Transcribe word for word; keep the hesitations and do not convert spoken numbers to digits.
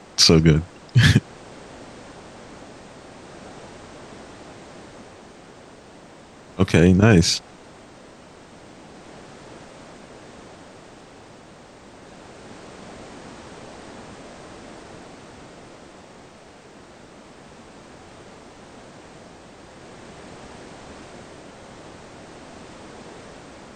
So good. Okay, nice.